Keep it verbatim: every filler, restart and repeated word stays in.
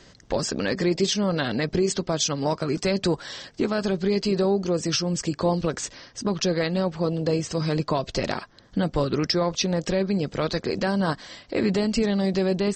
Posebno je kritično na nepristupačnom lokalitetu gdje vatra prijeti da ugrozi šumski kompleks, zbog čega je neophodno dejstvo helikoptera. Na području općine Trebinje proteklih dana evidentirano je devedeset